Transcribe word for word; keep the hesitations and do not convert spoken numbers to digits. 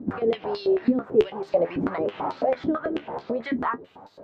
gonna be, you'll see what he's gonna be tonight. But show them, we just act